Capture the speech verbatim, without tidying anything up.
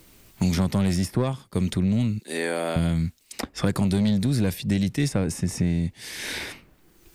Donc j'entends les histoires, comme tout le monde. Et euh, c'est vrai qu'en deux mille douze, la fidélité, ça, c'est, c'est...